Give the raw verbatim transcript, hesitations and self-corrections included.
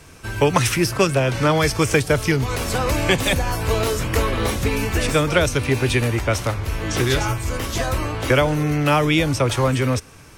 O mai fi scos, dar n-am mai scos ăștia film. Și că nu trebuia să fie pe generic asta. Serios? Era un R E M sau ceva în genul ăsta.